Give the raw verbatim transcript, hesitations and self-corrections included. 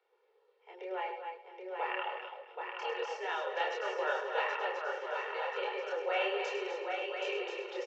and be like, and be like, wow, wow. Deep as snow, that's her word. That's her word. It's a way to, way to just